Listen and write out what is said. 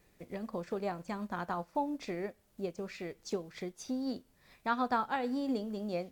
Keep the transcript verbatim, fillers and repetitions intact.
人口数量将达到峰值，也就是九十七亿。然后到二一零零年